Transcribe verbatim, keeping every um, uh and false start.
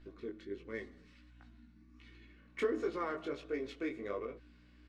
who clipped his wing. Truth as I've just been speaking of it